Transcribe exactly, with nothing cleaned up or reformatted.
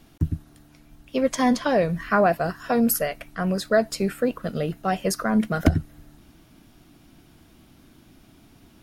He returned home, however, homesick, and was read to frequently by his grandmother.